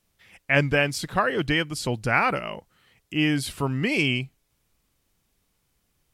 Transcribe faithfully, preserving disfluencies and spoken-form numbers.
And then Sicario Day of the Soldado is, for me,